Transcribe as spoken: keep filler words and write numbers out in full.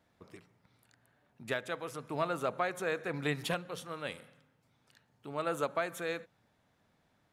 होतील. ज्याच्यापासून तुम्हाला जपायचं आहे ते म्लेच्छांपासून नाही, तुम्हाला जपायचं आहे